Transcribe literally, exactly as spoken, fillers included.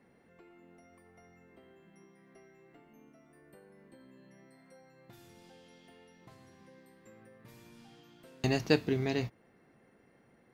En este primer